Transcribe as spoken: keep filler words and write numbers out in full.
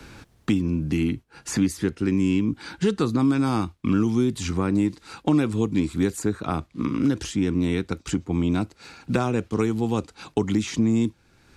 Pindy s vysvětlením, že to znamená mluvit, žvanit o nevhodných věcech a nepříjemně je tak připomínat, dále projevovat odlišný